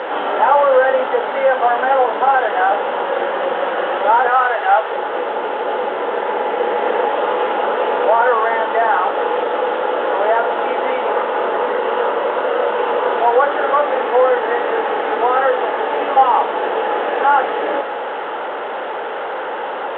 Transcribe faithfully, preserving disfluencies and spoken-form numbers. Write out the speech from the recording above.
Now we're ready to see if our metal is hot enough. Not hot enough. Water ran down. So we have to keep reading. So what you're looking for is that the water will steam off. It's not